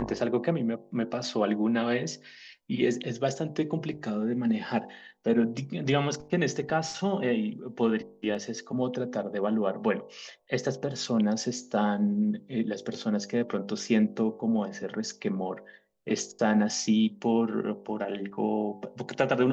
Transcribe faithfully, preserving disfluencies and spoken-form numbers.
Es algo que a mí me, me pasó alguna vez y es, es bastante complicado de manejar, pero di- digamos que en este caso eh, podrías es como tratar de evaluar, bueno, estas personas están, eh, las personas que de pronto siento como ese resquemor, están así por, por algo, porque tratar de